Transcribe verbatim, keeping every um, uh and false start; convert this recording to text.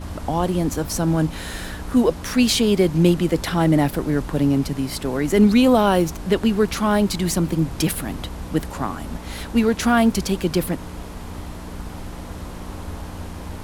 audience of someone who appreciated maybe the time and effort we were putting into these stories and realized that we were trying to do something different with crime. We were trying to take a different